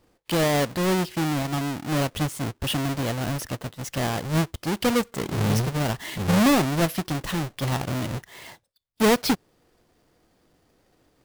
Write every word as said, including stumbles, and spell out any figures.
då gick vi igenom några principer som en del har önskat att vi ska djupdyka lite i. Mm. Ska göra. Men jag fick en tanke här och nu. Jag tycker